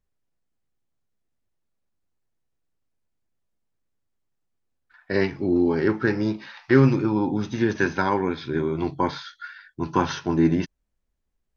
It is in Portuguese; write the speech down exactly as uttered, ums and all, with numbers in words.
É, o, eu para mim, eu, eu- os dias das aulas, eu não posso, não posso responder isso.